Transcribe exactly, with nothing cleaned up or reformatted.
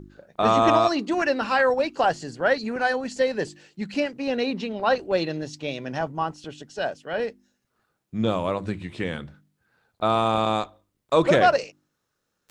Because you can uh, only do it in the higher weight classes, right? You and I always say this. You can't be an aging lightweight in this game and have monster success, right? No, I don't think you can. Uh, okay. What about it?